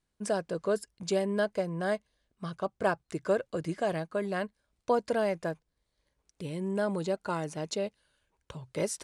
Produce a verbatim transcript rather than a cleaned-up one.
जातकच जेन्ना केन्नाय म्हाका प्राप्तीकर अधिकाऱ्यांकडल्यान पत्रां येतात तेन्ना म्हज्या काळजाचे ठोकेच